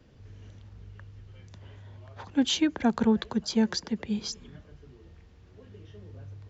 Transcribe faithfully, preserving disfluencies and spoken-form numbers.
включи прокрутку текста песни